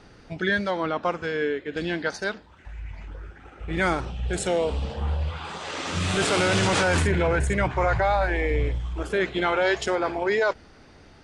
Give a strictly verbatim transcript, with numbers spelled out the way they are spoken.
cumpliendo con la parte que tenían que hacer. Y nada, eso, eso le venimos a decir los vecinos por acá. Eh, no sé quién habrá hecho la movida.